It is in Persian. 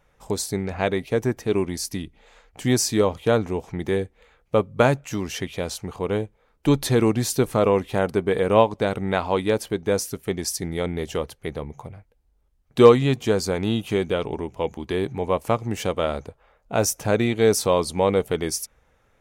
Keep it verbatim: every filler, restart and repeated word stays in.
نخستین حرکت تروریستی توی سیاهکل رخ میده و بد جور شکست میخوره، دو تروریست فرار کرده به عراق در نهایت به دست فلسطینیان نجات پیدا میکنند. دایی جزنی که در اروپا بوده موفق میشود از طریق سازمان فلسطین